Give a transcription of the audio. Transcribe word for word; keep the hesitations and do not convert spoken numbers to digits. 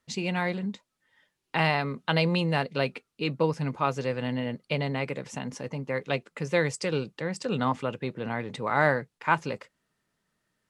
in Ireland. Um, and I mean that like it, both in a positive and in a, in a negative sense. I think they're like, because there are still there are still an awful lot of people in Ireland who are Catholic.